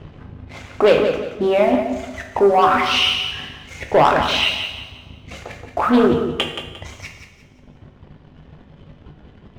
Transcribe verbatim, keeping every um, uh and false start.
Great. Here, squash, squash. Quick.